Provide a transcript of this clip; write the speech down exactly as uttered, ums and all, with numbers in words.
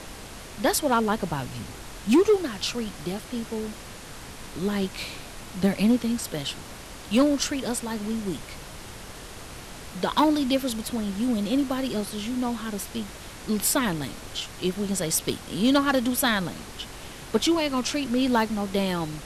That's what I like about you. You do not treat deaf people like they're anything special. You don't treat us like we weak. The only difference between you and anybody else is you know how to speak sign language, if we can say speak. You know how to do sign language. But you ain't gonna treat me like no damn